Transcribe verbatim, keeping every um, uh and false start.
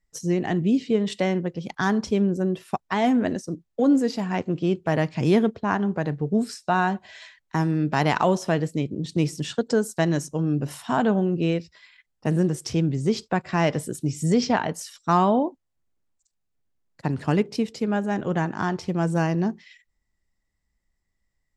zu sehen, an wie vielen Stellen wirklich Ahnthemen sind, vor allem wenn es um Unsicherheiten geht bei der Karriereplanung, bei der Berufswahl, ähm, bei der Auswahl des nächsten Schrittes, wenn es um Beförderungen geht, dann sind es Themen wie Sichtbarkeit. Es ist nicht sicher als Frau, kann ein Kollektivthema sein oder ein Ahnthema sein, ne?